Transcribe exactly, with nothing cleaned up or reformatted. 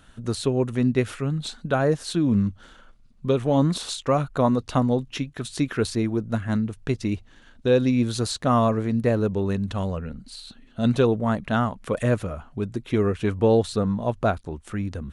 The sword of indifference dieth soon, but once struck on the tunnelled cheek of secrecy with the hand of pity, there leaves a scar of indelible intolerance, until wiped out for ever with the curative balsam of battled freedom.